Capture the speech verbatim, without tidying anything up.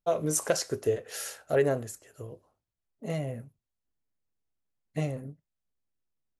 難しくて、あれなんですけど。ええ、ええ。